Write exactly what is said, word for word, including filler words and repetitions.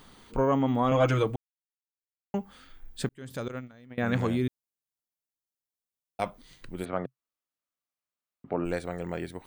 πρόγραμμα μου άνογα και με το που σε ποιο εστιατόριο να είμαι για να έχω γύρει. Πολλές επαγγελματίες που